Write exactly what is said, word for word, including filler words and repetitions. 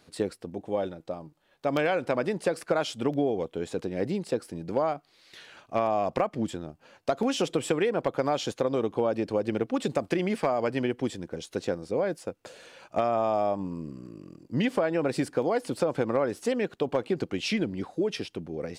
текста буквально там. Там реально там один текст краше другого. То есть это не один текст, и не два. А, про Путина. Так вышло, что все время, пока нашей страной руководит Владимир Путин, там три мифа о Владимире Путине, конечно, статья называется. А, мифы о нем российской власти в целом формировались теми, кто по каким-то причинам не хочет, чтобы у России